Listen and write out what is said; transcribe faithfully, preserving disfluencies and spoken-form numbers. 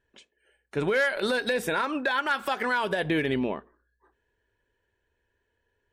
Because we're, listen, I'm, I'm not fucking around with that dude anymore.